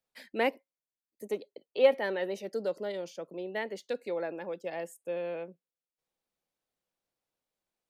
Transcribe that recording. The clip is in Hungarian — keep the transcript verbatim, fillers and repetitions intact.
Meg, tehát, hogy értelmezésre tudok nagyon sok mindent, és tök jó lenne, hogyha ezt